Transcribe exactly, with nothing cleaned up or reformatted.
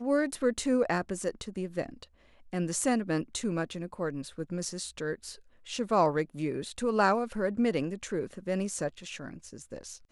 Words were too apposite to the event, and the sentiment too much in accordance with Missus Sturt's chivalric views to allow of her admitting the truth of any such assurance as this.